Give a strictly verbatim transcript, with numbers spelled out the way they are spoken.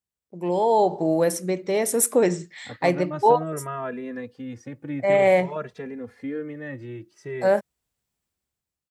o Globo, o S B T, essas coisas. A Aí programação depois, normal ali, né, que sempre tem um é, corte ali no filme, né, de que você